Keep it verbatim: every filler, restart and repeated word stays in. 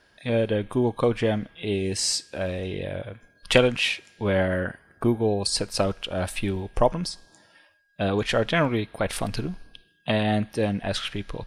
Uh, the Google Code Jam is a uh, challenge where Google sets out a few problems, uh, which are generally quite fun to do, and then asks people